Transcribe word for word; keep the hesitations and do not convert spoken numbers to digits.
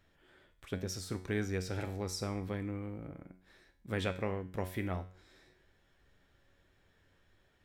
Portanto, essa surpresa e essa revelação vem, no, vem já para o, para o final.